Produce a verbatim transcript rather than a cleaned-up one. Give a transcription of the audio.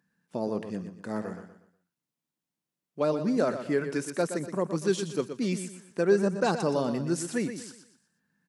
Followed him Gara. While we are here discussing propositions of peace, there is a battle on in the streets.